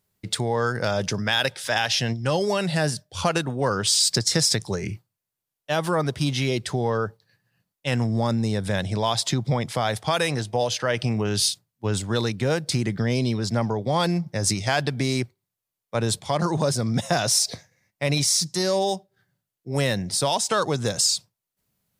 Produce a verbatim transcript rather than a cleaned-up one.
tour, uh, dramatic fashion. No one has putted worse statistically ever on the P G A Tour and won the event. He lost two point five putting. His ball striking was was really good. Tee to green, he was number one, as he had to be, but his putter was a mess, and he still wins. So I'll start with this.